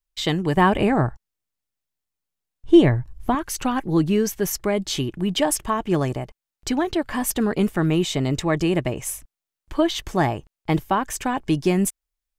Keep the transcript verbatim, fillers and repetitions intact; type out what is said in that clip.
without error. Here, Foxtrot will use the spreadsheet we just populated to enter customer information into our database. Push play, and Foxtrot begins